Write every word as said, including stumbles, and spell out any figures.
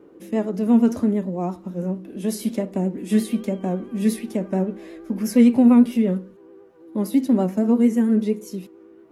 Faire devant votre miroir, par exemple, je suis capable, je suis capable, je suis capable. Il faut que vous soyez convaincu. Hein. Ensuite, on va favoriser un objectif.